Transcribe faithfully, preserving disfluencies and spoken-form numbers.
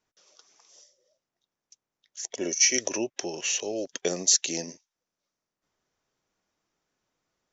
включи группу соуп энд скин